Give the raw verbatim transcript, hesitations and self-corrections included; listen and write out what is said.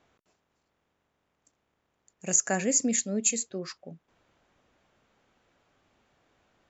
расскажи смешную частушку